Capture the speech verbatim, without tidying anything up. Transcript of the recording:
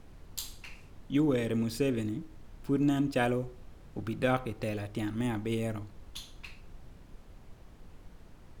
Yoweri Museveni pud nen calo obi dok i telo tyen me abiro.